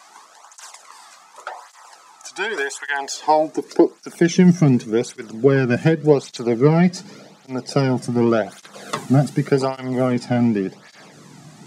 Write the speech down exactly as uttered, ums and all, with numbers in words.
To do this, we're going to hold the, put the fish in front of us with where the head was to the right and the tail to the left. And that's because I'm right-handed.